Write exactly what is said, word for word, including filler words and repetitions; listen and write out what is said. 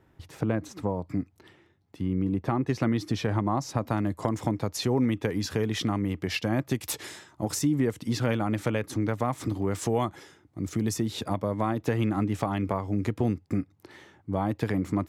nicht verletzt worden. Die militant-islamistische Hamas hat eine Konfrontation mit der israelischen Armee bestätigt. Auch sie wirft Israel eine Verletzung der Waffenruhe vor. Man fühle sich aber weiterhin an die Vereinbarung gebunden. Weitere Informationen